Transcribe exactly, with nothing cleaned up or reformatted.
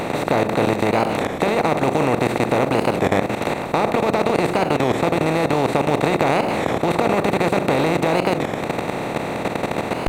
Start कर लीजिएगा। चलिए आप लोग को नोटिस की तरफ ले चलते हैं। आप लोग बता दूं इसका जो सब इंजीनियर जो समूह थ्री का है उसका नोटिफिकेशन पहले ही जारी कर